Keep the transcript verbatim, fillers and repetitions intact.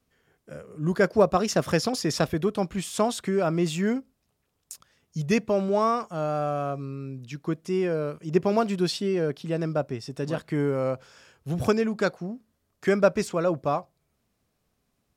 Euh, Lukaku à Paris, ça ferait sens et ça fait d'autant plus sens qu'à mes yeux, il dépend moins euh, du côté, euh, il dépend moins du dossier euh, Kylian Mbappé. C'est-à-dire ouais. que euh, vous prenez Lukaku, que Mbappé soit là ou pas,